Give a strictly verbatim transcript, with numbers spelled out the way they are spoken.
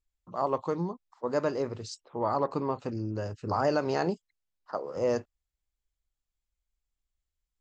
أعلى قمة هو جبل إيفرست، هو أعلى قمة في ال- في العالم يعني. حو-